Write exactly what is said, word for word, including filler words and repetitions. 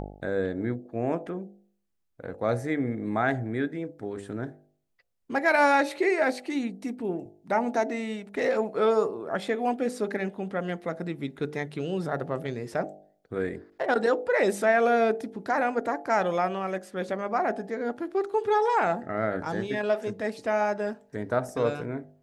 É, mil conto, é quase mais mil de imposto, né? Mas, cara, acho que, acho que, tipo, dá vontade de. Porque eu, eu, eu chega uma pessoa querendo comprar minha placa de vídeo, que eu tenho aqui uma usada pra vender, sabe? Foi. Aí eu dei o preço. Aí ela, tipo, caramba, tá caro. Lá no AliExpress tá mais barato. Eu digo, "Pode comprar lá." Ah, A minha, ela vem tenta, testada. tenta a sorte, Ela, né?